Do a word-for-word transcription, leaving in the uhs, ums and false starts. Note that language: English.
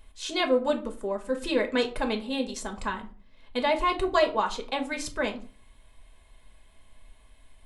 She never would before, for fear it might come in handy sometime, and I've had to whitewash it every spring.